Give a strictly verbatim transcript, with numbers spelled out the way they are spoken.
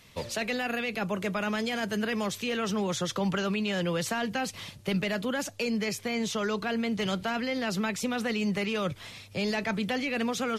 Saquen la Rebeca porque para mañana tendremos cielos nubosos con predominio de nubes altas, temperaturas en descenso localmente notable en las máximas del interior. En la capital llegaremos a los